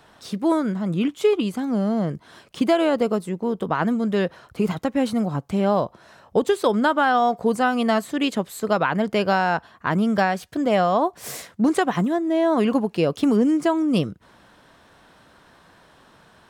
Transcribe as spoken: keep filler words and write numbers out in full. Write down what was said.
기본 한 일주일 이상은 기다려야 돼가지고 또 많은 분들 되게 답답해 하시는 것 같아요. 어쩔 수 없나 봐요. 고장이나 수리 접수가 많을 때가 아닌가 싶은데요. 문자 많이 왔네요. 읽어볼게요. 김은정님.